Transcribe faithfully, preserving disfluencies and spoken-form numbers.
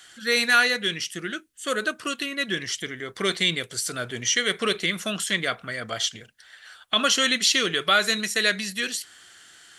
R N A'ya dönüştürülüp sonra da proteine dönüştürülüyor. Protein yapısına dönüşüyor ve protein fonksiyon yapmaya başlıyor. Ama şöyle bir şey oluyor. Bazen mesela biz diyoruz